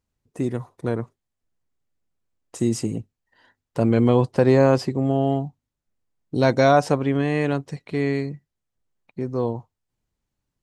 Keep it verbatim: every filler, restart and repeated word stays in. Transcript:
tiro, claro. Sí, sí. También me gustaría así como la casa primero antes que, que todo.